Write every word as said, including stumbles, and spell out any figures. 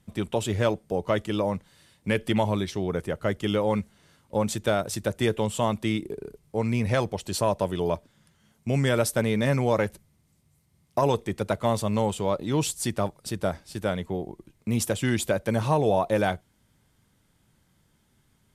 on tosi helppoa, kaikille on nettimahdollisuudet ja kaikille on, on sitä, sitä tietoon saantia on niin helposti saatavilla. Mun mielestäni ne nuoret aloitti tätä kansannousua just sitä, sitä, sitä niinku, niistä syistä, että ne haluaa elää